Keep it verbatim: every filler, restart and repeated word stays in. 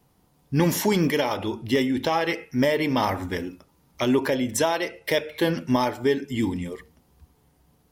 Non fu in grado di aiutare Mary Marvel a localizzare Captain Marvel junior